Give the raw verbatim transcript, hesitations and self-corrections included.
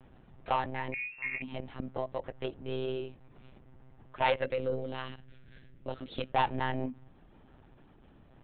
ตอนนั้นเห็นทำตัวปกติดีใครจะไปรู้ล่ะว่าเขาคิดแบบนั้น